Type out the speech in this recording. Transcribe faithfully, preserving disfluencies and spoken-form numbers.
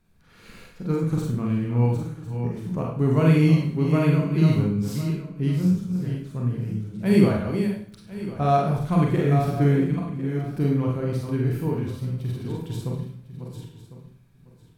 It doesn't cost me money anymore. But we're running, we're running evens. Evens? It's running evens. Anyway, oh yeah. Anyway, uh, I've kind of getting into doing, doing like I used to do before, just, just, just, just, just, just, just